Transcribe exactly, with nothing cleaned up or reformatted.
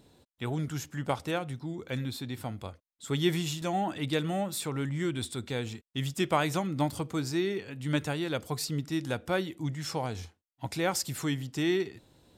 Les roues ne touchent plus par terre, du coup, elles ne se déforment pas. Soyez vigilants également sur le lieu de stockage. Évitez par exemple d'entreposer du matériel à proximité de la paille ou du forage. En clair, ce qu'il faut éviter,